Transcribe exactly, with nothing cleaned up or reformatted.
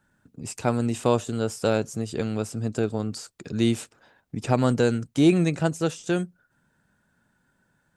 Ich kann mir nicht vorstellen, dass da jetzt nicht irgendwas im Hintergrund lief. Wie kann man denn gegen den Kanzler stimmen?